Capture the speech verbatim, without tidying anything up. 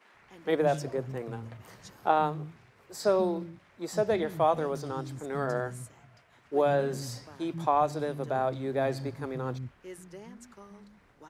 Maybe that's a good thing, though. Um, so you said that your father was an entrepreneur. Was he positive about you guys becoming entrepreneurs? His dance called.